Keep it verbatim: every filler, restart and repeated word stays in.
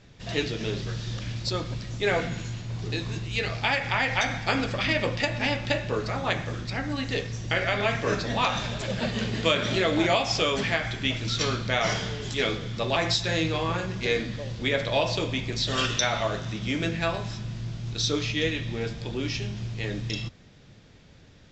tens of millions. So, you know, you know, I, I, I'm the, I have a pet, I have pet birds. I like birds. I really do. I, I like birds a lot. But, you know, we also have to be concerned about, you know, the light staying on, and we have to also be concerned about our, the human health associated with pollution and